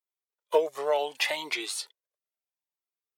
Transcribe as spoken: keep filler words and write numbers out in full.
Overall changes.